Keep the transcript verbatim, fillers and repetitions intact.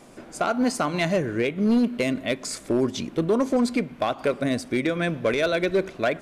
साथ में सामने है Redmi ten x four G. तो दोनों फोन्स की बात करते हैं इस वीडियो में। बढ़िया लगे तो एक लाइक